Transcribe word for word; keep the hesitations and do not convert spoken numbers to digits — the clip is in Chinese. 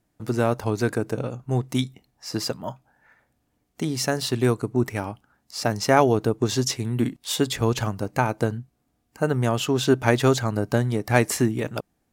不知道投这个的目的是什么。第三十六个布条，闪瞎我的不是情侣，是球场的大灯。它的描述是排球场的灯也太刺眼了，